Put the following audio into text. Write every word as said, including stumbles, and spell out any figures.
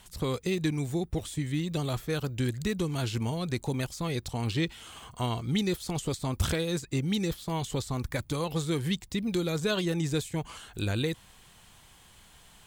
est de nouveau poursuivi dans l'affaire de dédommagement des commerçants étrangers en mille neuf cent soixante-treize et mille neuf cent soixante-quatorze, victimes de la zaïrianisation. La lettre